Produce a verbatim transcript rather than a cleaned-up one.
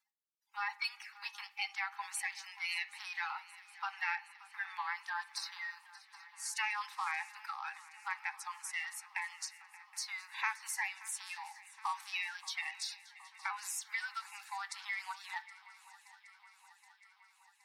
Well, I think we can end our conversation there, Peter, on that reminder to stay on fire for God, like that song says, and to have the same zeal of the early church. I was really looking forward to hearing what you had